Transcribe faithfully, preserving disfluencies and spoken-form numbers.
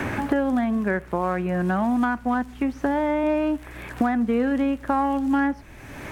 To linger, for you know not what you say. When duty calls my